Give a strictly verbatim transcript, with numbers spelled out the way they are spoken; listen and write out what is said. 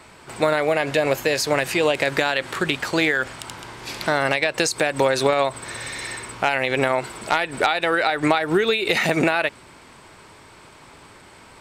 when, I, when I'm done with this, when I feel like I've got it pretty clear. Uh, and I got this bad boy as well. I don't even know. I, I, I, I really am not a